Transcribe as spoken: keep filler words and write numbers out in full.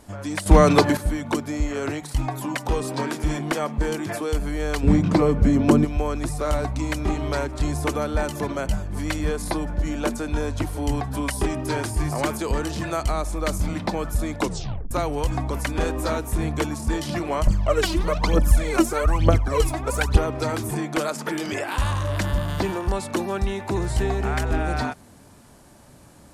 This one no be fake, golden earrings, two cost money. Day me I bury twelve a m we clubbing, money money sagging in my jeans, so that light for my V S O P, light energy photo, sweet and six. I want the original ass, not that silicone thing. Cause tower, continental thing, girl say she want. I don't shit my cutting, as I roll my blood, as I drop dancing, girl I scream it. Ah, you know must go on equal city.